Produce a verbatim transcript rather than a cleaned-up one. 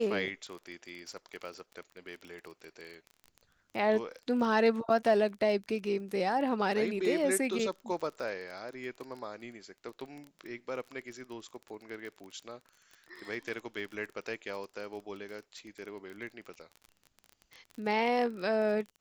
Fights होती थी, सबके पास अपने अपने बेब्लेड होते थे। यार तो तुम्हारे बहुत अलग टाइप के गेम थे यार, हमारे भाई नहीं थे बेब्लेड ऐसे तो गेम। सबको पता है यार, ये तो मैं मान ही नहीं सकता। तुम एक बार अपने किसी दोस्त को फोन करके पूछना कि भाई तेरे को बेब्लेड पता है क्या होता है, वो बोलेगा छी तेरे को बेब्लेड नहीं पता। मैं